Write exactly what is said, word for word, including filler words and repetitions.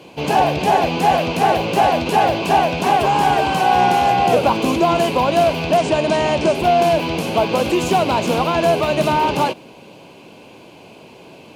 De partout dans les banlieues, les jeunes mettent le feu. Ras-le-bol du chômage, ras-le-bol des matraques.